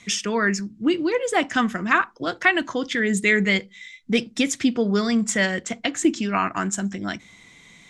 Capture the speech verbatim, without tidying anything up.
stores. We, where does that come from? How, what kind of culture is there that that gets people willing to to execute on, on something like that?